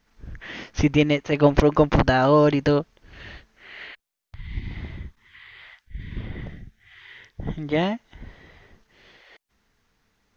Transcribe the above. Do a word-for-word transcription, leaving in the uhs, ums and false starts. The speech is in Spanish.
Si tiene, se compró un computador y todo. ¿Ya?